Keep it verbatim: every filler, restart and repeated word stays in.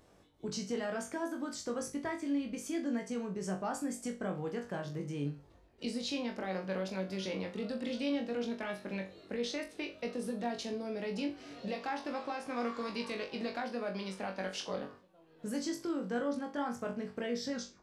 Учителя рассказывают, что воспитательные беседы на тему безопасности проводят каждый день. Изучение правил дорожного движения, предупреждение дорожно-транспортных происшествий – это задача номер один для каждого классного руководителя и для каждого администратора в школе. Зачастую в дорожно-транспортных происшествиях